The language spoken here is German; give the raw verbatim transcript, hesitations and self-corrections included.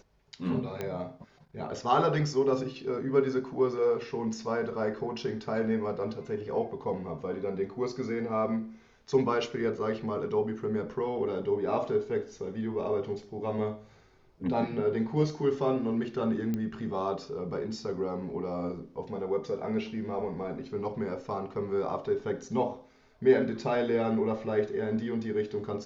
Von mhm. daher, ja, es war allerdings so, dass ich äh, über diese Kurse schon zwei, drei Coaching-Teilnehmer dann tatsächlich auch bekommen habe, weil die dann den Kurs gesehen haben. Zum Beispiel jetzt, sage ich mal, Adobe Premiere Pro oder Adobe After Effects, zwei Videobearbeitungsprogramme, dann äh, den Kurs cool fanden und mich dann irgendwie privat äh, bei Instagram oder auf meiner Website angeschrieben haben und meinten, ich will noch mehr erfahren, können wir After Effects noch mehr im Detail lernen oder vielleicht eher in die und die Richtung, kannst